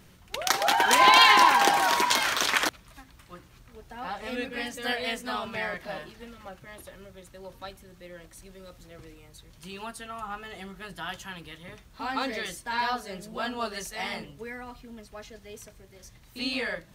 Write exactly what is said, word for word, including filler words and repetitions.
Without immigrants, there is no America. Even though my parents are immigrants, they will fight to the bitter end because giving up is never the answer. Do you want to know how many immigrants died trying to get here? Hundreds, thousands. When will this end? We're all humans. Why should they suffer this? Fear.